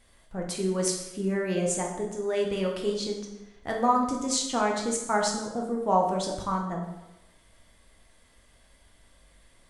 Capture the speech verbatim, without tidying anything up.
Partout was furious at the delay they occasioned, and longed to discharge his arsenal of revolvers upon them.